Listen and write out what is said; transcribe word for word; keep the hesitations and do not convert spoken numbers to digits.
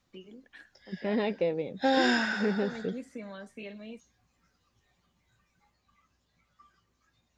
Qué bien. Ah, Sí. comiquísimo, sí, él me dice